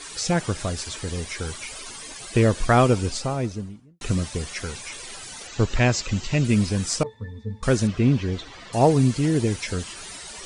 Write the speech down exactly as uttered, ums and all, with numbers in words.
sacrifices for their church. They are proud of the size and the income of their church. For past contendings and sufferings and present dangers all endear their church